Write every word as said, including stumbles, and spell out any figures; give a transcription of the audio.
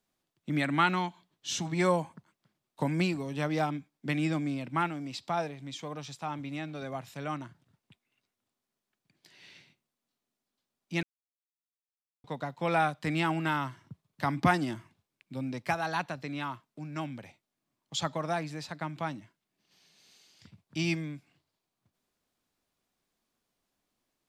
Y mi hermano subió conmigo. Ya habían venido mi hermano y mis padres. Mis suegros estaban viniendo de Barcelona. Y en Coca-Cola tenía una campaña donde cada lata tenía un nombre. ¿Os acordáis de esa campaña? Y